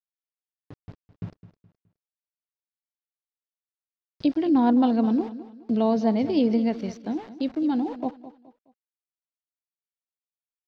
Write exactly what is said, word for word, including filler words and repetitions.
ఇప్పుడు నార్మల్‌గా మనం బ్లౌజ్ అనేది ఈ విధంగా తీస్తాం. ఇప్పుడు మనం ఒక